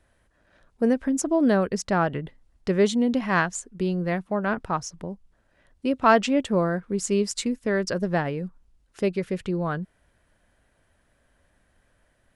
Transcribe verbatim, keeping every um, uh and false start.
When the principal note is dotted, division into halves being therefore not possible, the appoggiatura receives two-thirds of the value, figure fifty-one,